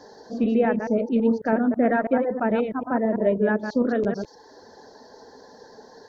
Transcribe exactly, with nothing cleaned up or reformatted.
reconciliarse y buscaron terapia de pareja para arreglar su relación.